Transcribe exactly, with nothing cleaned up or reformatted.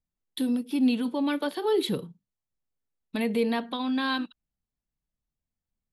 তুমি কি নিরুপমার কথা বলছো? মানে দেনা পাওনা।